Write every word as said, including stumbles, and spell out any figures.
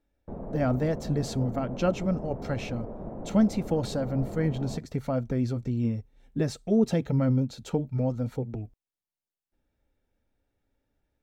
They are there to listen without judgment or pressure, twenty-four seven, three hundred sixty-five days of the year. Let's all take a moment to talk more than football.